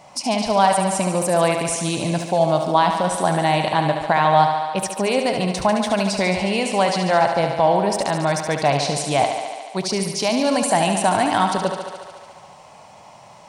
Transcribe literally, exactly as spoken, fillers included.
Tantalising singles earlier this year in the form of Lifeless Lemonade and The Prowler, it's clear that in twenty twenty-two he is Legend are at their boldest and most bodacious yet, which is genuinely saying something after the